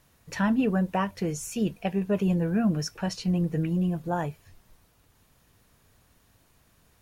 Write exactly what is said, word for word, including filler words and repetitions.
The time he went back to his seat, everybody in the room was questioning the meaning of life.